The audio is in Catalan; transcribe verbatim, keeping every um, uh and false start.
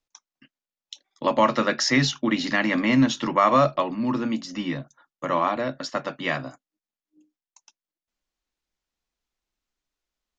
La porta d'accés originàriament es trobava al mur de migdia, però ara està tapiada.